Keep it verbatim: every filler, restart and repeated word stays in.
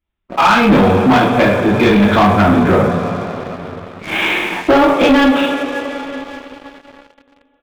I know if my pet is getting a compounded drug. Well, in a